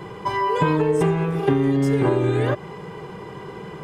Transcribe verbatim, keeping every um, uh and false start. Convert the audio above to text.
Nancy.